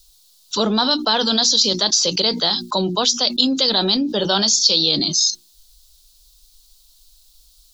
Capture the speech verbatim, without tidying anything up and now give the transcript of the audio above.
Formava part d'una societat secreta composta íntegrament per dones xeienes.